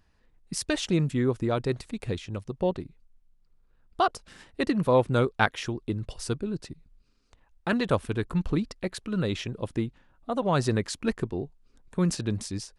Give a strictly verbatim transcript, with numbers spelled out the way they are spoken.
especially in view of the identification of the body. But it involved no actual impossibility, and it offered a complete explanation of the otherwise inexplicable coincidences